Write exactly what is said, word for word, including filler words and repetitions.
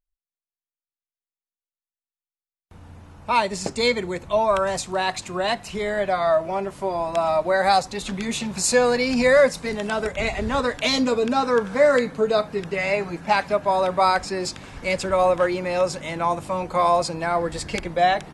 Hi, this is David with O R S Racks Direct here at our wonderful uh, warehouse distribution facility here. It's been another another end of another very productive day. We've packed up all our boxes, answered all of our emails and all the phone calls, and now we're just kicking back.